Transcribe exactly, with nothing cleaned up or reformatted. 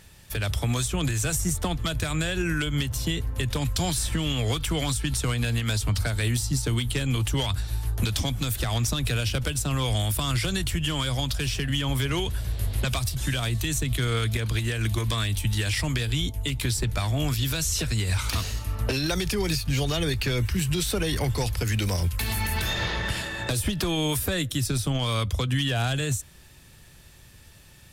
fait la promotion des assistantes maternelles. Le métier est en tension. Retour ensuite sur une animation très réussie ce week-end autour de trente-neuf quarante-cinq à la Chapelle-Saint-Laurent. Enfin, un jeune étudiant est rentré chez lui en vélo. La particularité, c'est que Gabriel Gobin étudie à Chambéry et que ses parents vivent à Sirières. La météo à l'issue du journal avec plus de soleil encore prévu demain. Suite aux faits qui se sont produits à Alès,